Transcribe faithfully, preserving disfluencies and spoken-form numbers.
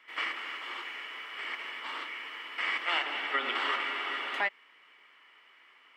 Burn the